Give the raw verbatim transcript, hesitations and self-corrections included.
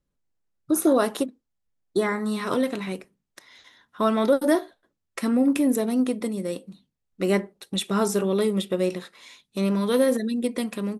بص هو اكيد، يعني هقولك على حاجه. هو الموضوع ده كان ممكن زمان جدا يضايقني، بجد مش بهزر والله ومش ببالغ. يعني الموضوع ده زمان جدا كان